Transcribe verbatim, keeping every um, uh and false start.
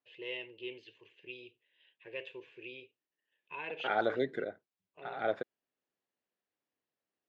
افلام جيمز فور فري، حاجات فور فري. عارف على شخصيات. فكرة اه على فكرة